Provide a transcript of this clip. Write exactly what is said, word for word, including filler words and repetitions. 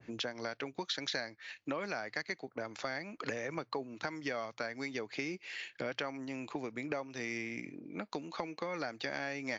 rằng là Trung Quốc sẵn sàng nối lại các cái cuộc đàm phán để mà cùng thăm dò tài nguyên dầu khí ở trong những khu vực Biển Đông thì nó cũng không có làm cho ai ngạc